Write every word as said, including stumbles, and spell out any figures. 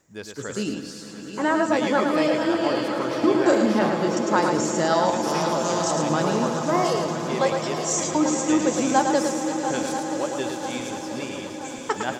this Christmas. Please. And I was like, well, who couldn't have just tried to sell some money? Right. Like, so stupid. You left them. Because what does Jesus need? Nothing.